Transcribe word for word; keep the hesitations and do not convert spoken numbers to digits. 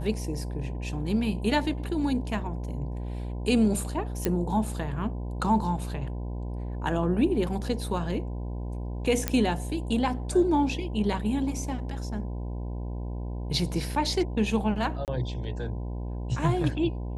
que c'est ce que j'en aimais. Il avait pris au moins une quarantaine. Et mon frère, c'est mon grand frère, hein, grand grand frère. Alors lui, il est rentré de soirée. Qu'est-ce qu'il a fait? Il a tout mangé, il n'a rien laissé à personne. J'étais fâchée ce jour-là. Ah ouais, tu m'étonnes. Ah, et,